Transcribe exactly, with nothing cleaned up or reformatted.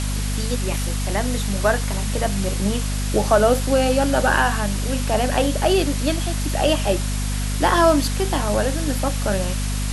كتير، يعني الكلام مش مجرد كلام كده بنرميه وخلاص ويلا بقى هنقول كلام اي اي ينحكي في اي حاجه. لا هو مش كده، هو لازم نفكر يعني